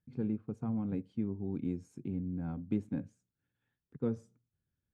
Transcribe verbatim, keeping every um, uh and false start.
especially for someone like you who is in uh, business, because